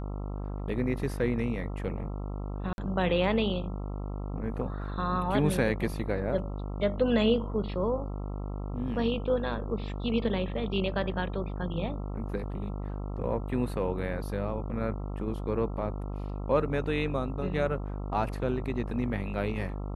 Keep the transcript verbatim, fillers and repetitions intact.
लेकिन ये चीज़ सही नहीं है एक्चुअल में। हाँ, बढ़िया नहीं है। नहीं तो हाँ, और क्यों से है नहीं। किसी का यार। जब जब तुम नहीं खुश हो, हम्म। वही तो ना, उसकी भी तो लाइफ है, जीने का अधिकार तो उसका भी है। एग्जैक्टली। तो आप क्यों सा हो गए ऐसे, आप अपना चूज करो पाथ। और मैं तो यही मानता हूँ कि यार हम्म। आजकल की जितनी महंगाई है